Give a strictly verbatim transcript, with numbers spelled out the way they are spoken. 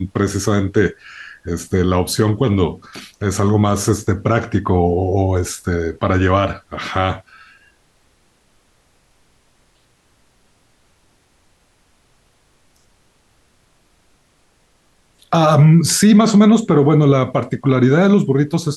precisamente este, la opción cuando es algo más este, práctico o, o, este, para llevar. Ajá. Um, sí, más o menos, pero bueno, la particularidad de los burritos es